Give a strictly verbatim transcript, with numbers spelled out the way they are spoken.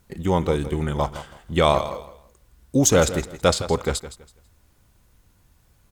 Juontaja Junila, ja useasti tässä podcastissa